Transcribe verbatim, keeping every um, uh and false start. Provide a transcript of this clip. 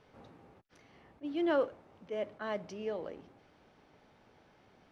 You know, that ideally,